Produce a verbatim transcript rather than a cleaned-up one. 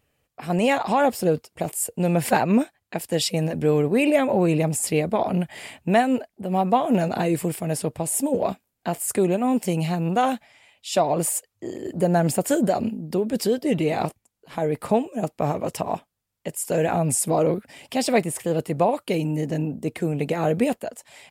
han är, har absolut plats nummer fem efter sin bror William och Williams tre barn. Men de här barnen är ju fortfarande så pass små att skulle någonting hända Charles i den närmsta tiden, då betyder det att Harry kommer att behöva ta ett större ansvar och kanske faktiskt skriva tillbaka in i den, det kungliga arbetet.